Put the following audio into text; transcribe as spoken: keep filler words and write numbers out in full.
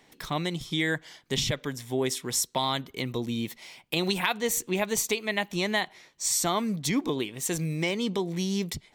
Come and hear the shepherd's voice, respond and believe. And we have this, we have this statement at the end that some do believe. It says many believed